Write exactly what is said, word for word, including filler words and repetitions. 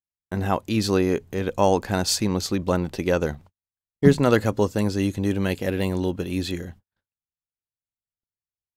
and how easily it, it all kind of seamlessly blended together. Here's another couple of things that you can do to make editing a little bit easier.